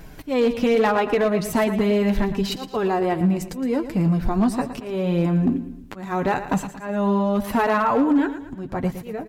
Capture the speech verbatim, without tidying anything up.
Y ahí es que la Biker Oversight de, de Frankie Shop o la de Acne Studios, que es muy famosa, que pues ahora ha sacado Zara una, muy parecida,